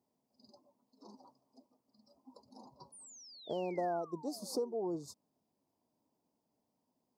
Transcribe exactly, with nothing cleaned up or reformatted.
And uh, the disassemble was